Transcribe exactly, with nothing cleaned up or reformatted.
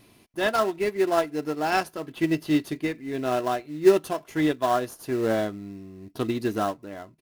then I will give you like the, the last opportunity to give you know like your top three advice to um to leaders out there.